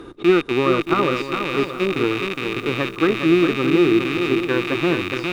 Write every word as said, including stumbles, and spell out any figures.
Here at the royal palace, this older, but they had great need of a maid to take care of the hens.